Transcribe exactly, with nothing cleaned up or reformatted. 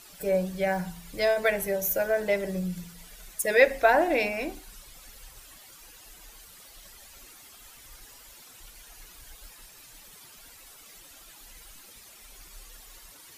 Ok, ya, ya me apareció solo leveling. Se ve padre, ¿eh?